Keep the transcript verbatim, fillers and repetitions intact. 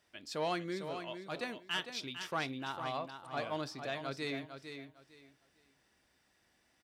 So I move. So I, move I don't I actually don't train, actually that, train hard. that hard. I honestly I don't. Honestly I do. Don't. I do.